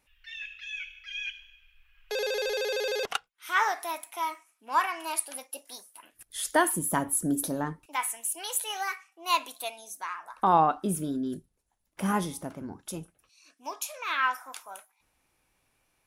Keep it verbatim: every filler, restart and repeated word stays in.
Halo, tetka, moram nešto da te pitam. Šta si sad smislila? Da sam smislila, ne bi te ni zvala. O, izvini. Kaži šta te muči. Muči me alkohol.